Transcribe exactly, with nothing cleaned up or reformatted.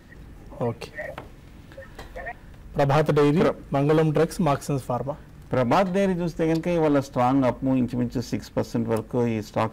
Okay. Prabhat dairy, మంగళం drugs, Marksans pharma. Prabhat dairy చూస్తే కనుక ఇవాళ స్ట్రాంగ్ అప్ ఇంచుమించు సిక్స్ పర్సెంట్ వరకు ఈ స్టాక్